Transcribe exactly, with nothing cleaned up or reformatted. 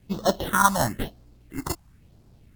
a comment.